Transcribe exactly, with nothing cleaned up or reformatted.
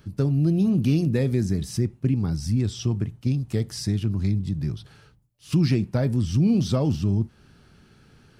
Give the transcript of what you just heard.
Então, ninguém deve exercer primazia sobre quem quer que seja no reino de Deus. Sujeitai-vos uns aos outros.